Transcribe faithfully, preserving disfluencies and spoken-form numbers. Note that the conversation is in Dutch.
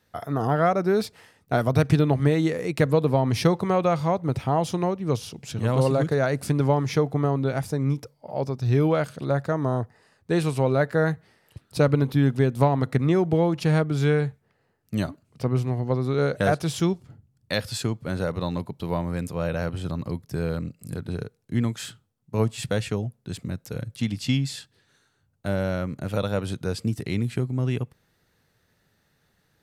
Een aanrader dus. Nou, wat heb je er nog meer? Ik heb wel de warme chocomel daar gehad met hazelnoot. Die was op zich ja, wel lekker. Goed? Ja, ik vind de warme chocomel in de Efteling niet altijd heel erg lekker. Maar deze was wel lekker. Ze hebben natuurlijk weer het warme kaneelbroodje hebben ze. Ja. Wat hebben ze nog? Wat is het? Uh, ja, erwtensoep. Erwtensoep. En ze hebben dan ook op de warme winterweide hebben ze dan ook de, de, de Unox broodje special. Dus met uh, chili cheese. Um, en verder hebben ze, dat is niet de enige chocomel die op